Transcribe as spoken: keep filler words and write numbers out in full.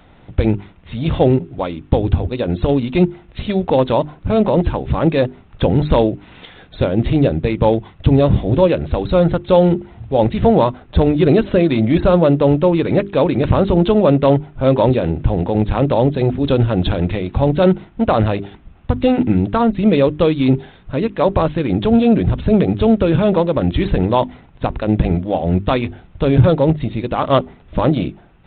並指控為暴徒嘅人數已經超過咗香港囚犯嘅總數，上千人被捕，仲有好多人受傷失蹤。黃之鋒話：從二零一四年雨傘運動到二零一九年嘅反送中運動，香港人同共產黨政府進行長期抗爭，但係北京唔單止未有兌現喺一九八四年中英聯合聲明中對香港嘅民主承諾，習近平皇帝對香港自治嘅打壓反而